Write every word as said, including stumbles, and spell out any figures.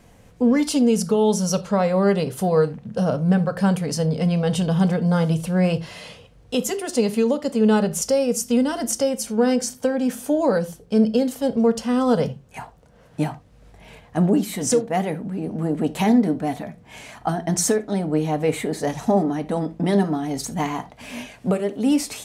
Reaching these goals is a priority for uh, member countries, and, and you mentioned one hundred ninety-three. It's interesting, if you look at the United States, the United States ranks thirty-fourth in infant mortality. Yeah, yeah. And we should so, do better. We, we, we can do better. Uh, and certainly we have issues at home. I don't minimize that. But at least